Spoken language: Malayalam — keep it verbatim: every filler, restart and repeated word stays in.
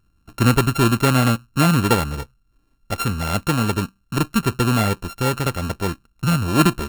ഇതിനെപ്പറ്റി ചോദിക്കാനാണ് ഞാൻ ഇവിടെ വന്നത്. പക്ഷെ നാറ്റമുള്ളതും വൃത്തികെട്ടതുമായ പുസ്തകക്കട കണ്ടപ്പോൾ ഞാൻ ഓടിപ്പോയി.